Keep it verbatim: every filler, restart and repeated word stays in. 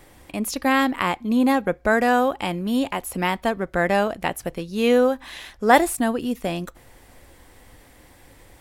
Instagram at Nina Roberto and me at Samantha Roberto. That's with a U. Let us know what you think.